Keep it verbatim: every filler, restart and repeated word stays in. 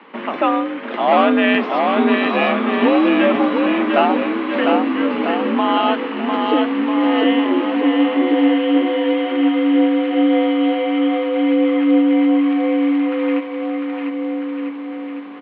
Alles, alles, Wunde, Wunde, da, da, da, Mann, Mann, Mann.